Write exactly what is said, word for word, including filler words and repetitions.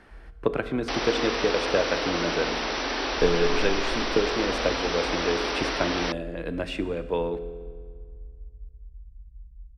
Potrafimy skutecznie odpierać te ataki menedżerów. Że już, to już nie jest tak, że właśnie że jest wciskanie na siłę, bo